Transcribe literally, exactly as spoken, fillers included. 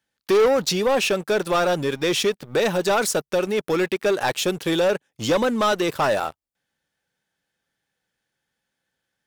તેઓ જીવા શંકર દ્વારા નિર્દેશિત બે હજાર સત્તરની પોલિટિકલ એક્શન થ્રિલર યમનમાં દેખાયા.